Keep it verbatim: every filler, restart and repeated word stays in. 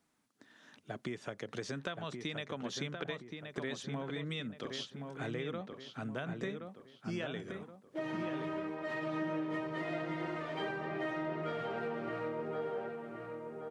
La pieza que presentamos pieza tiene, que como presentamos siempre, tiene como tres siempre movimientos, tres movimientos, alegro, andante, alegro, y alegro. Y alegro.